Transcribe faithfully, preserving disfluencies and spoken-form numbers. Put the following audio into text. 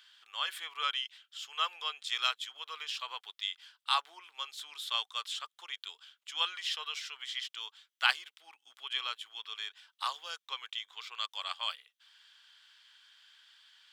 নয় ফেব্রুয়ারি সুনামগঞ্জ জেলা যুবদলের সভাপতি আবুল মনসুর শওকত স্বাক্ষরিত চুয়াল্লিশ সদস্য বিশিষ্ট তাহিরপুর উপজেলা যুবদলের আহ্বায়ক কমিটি ঘোষণা করা হয়।